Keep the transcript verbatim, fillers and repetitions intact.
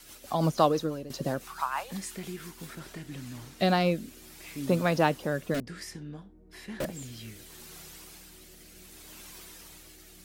almost always related to their pride. Installez-vous confortablement. And I Puis, think my dad character doucement fermez les yeux.